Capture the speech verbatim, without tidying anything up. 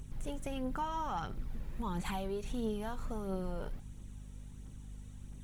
จริงๆก็หมอใช้วิธีก็คือ